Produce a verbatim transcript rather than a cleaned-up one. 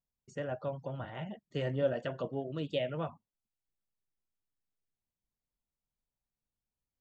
sẽ là con con mã, thì hình như là trong cờ vua cũng y chang đúng không?